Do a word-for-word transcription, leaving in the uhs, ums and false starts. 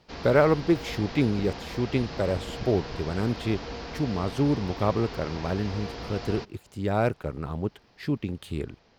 Paralympic shooting, یتھ shooting پیرا support تہِ وَنان چھِ، چھُ معذور مُقابلہٕ کرن والٮ۪ن ہٕنٛدِ خٲطرٕ اختیار کرنہٕ آمُت شوٹنگ کھیل۔